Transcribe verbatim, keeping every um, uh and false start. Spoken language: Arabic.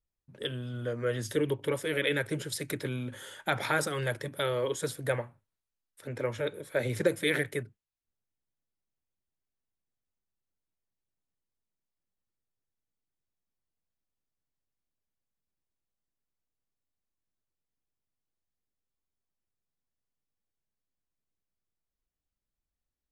الماجستير والدكتوراه في ايه غير انك تمشي في سكه الابحاث او انك تبقى استاذ في الجامعه؟ فانت لو شا... فهيفيدك في ايه غير كده؟